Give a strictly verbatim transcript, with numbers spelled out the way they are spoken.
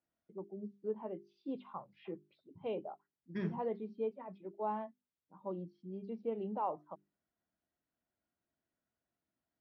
这个公司它的气场是匹配的，以及它的这些价值观，然后以及这些领导层。